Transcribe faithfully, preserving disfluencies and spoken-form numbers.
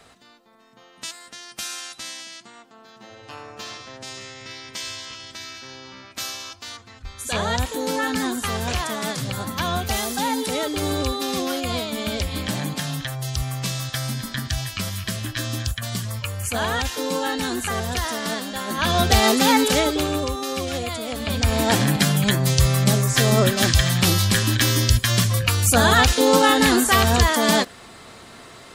Satu anak